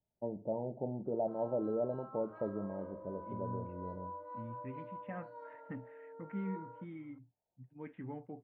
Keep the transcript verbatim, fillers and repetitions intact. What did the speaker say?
Então, como pela nova lei, ela não pode fazer mais aquela cidadania, né? Isso, a gente tinha o que, o que desmotivou um pouco